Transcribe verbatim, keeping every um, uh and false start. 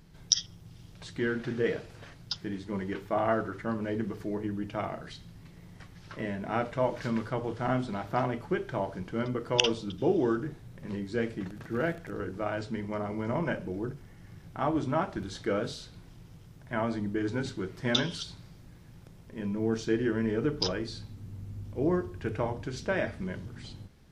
scared to death that he's going to get fired or terminated before he retires. And I've talked to him a couple of times, and I finally quit talking to him because the board and the executive director advised me when I went on that board I was not to discuss housing business with tenants in North City or any other place, or to talk to staff members.